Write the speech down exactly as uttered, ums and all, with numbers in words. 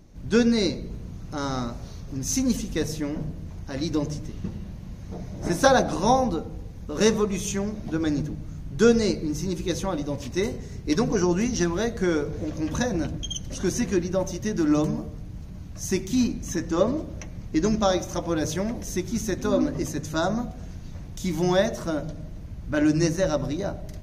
donner un, une signification à l'identité. C'est ça la grande révolution de Manitou. Donner une signification à l'identité. Et donc aujourd'hui, j'aimerais qu'on comprenne ce que c'est que l'identité de l'homme. C'est qui cet homme? Et donc par extrapolation, c'est qui cet homme et cette femme qui vont être bah, le Nézer Abriya.